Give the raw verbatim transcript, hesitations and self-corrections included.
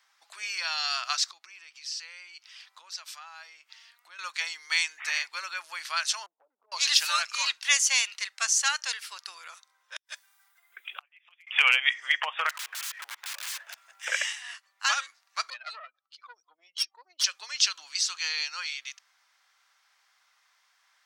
qui a, a scoprire chi sei, cosa fai, quello che hai in mente, quello che vuoi fare, insomma cose il, ce fo- il presente, il passato e il futuro. A disposizione, vi, vi posso raccontare tutto. Va, va bene, allora comincia, comincia, comincia tu, visto che noi